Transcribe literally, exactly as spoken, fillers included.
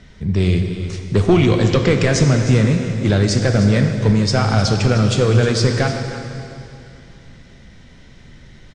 de, de julio. El toque de queda se mantiene y la ley seca también comienza a las ocho de la noche. Hoy la ley seca